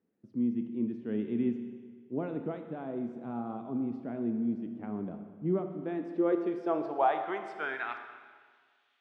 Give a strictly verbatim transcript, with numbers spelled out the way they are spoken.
music industry. It is one of the great days uh, on the Australian music calendar. New Up from Vance Joy, two songs away. Grinspoon after